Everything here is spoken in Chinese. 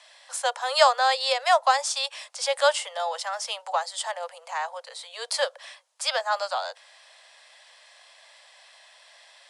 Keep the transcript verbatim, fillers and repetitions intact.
的朋友呢也没有关系，这些歌曲呢我相信不管是串流平台或者是 YouTube 基本上都找得